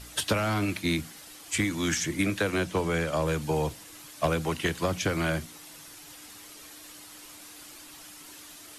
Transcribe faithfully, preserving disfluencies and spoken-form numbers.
stránky, či už internetové, alebo, alebo tie tlačené.